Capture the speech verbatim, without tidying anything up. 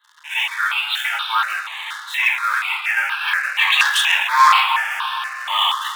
Fingers,